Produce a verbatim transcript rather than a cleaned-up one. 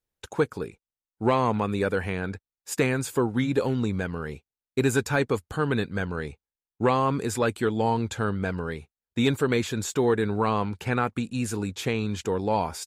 quickly. ROM, on the other hand, stands for read-only memory. It is a type of permanent memory. ROM is like your long-term memory. The information stored in ROM cannot be easily changed or lost.